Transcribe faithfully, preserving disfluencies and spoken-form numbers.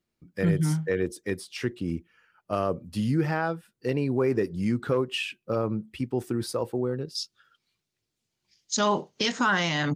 and mm-hmm. it's and it's it's tricky. Uh, do you have any way that you coach um, people through self-awareness? So if I am